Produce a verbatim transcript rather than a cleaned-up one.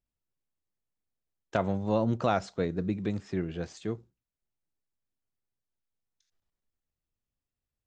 Tá, vamos, um clássico aí, The Big Bang Theory, já assistiu?